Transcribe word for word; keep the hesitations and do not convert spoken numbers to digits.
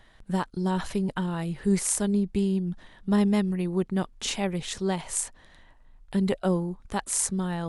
that laughing eye whose sunny beam my memory would not cherish less, and oh, that smile